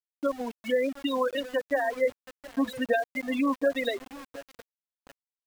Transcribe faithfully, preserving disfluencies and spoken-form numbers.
saboda intii uu inta ka hayay dugsigaasi miyuu ka dilay